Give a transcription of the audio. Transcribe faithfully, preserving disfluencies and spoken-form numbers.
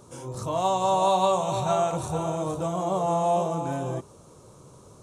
خواهر خدا